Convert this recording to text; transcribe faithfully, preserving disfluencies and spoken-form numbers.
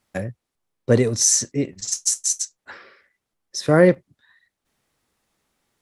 but it was it's it's very